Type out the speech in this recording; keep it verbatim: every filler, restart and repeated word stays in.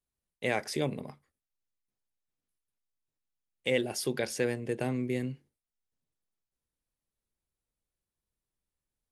Es acción nomás. El azúcar se vende tan bien.